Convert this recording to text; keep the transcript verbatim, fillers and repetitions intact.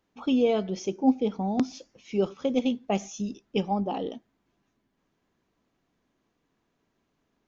Les coprolières de ces conférences furent Frédéric Passy et Randall.